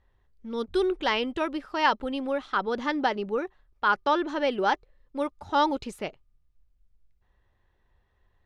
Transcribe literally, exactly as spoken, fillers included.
নতুন ক্লায়েণ্টৰ বিষয়ে আপুনি মোৰ সাৱধানবাণীবোৰ পাতলভাৱে লোৱাত মোৰ খং উঠিছে।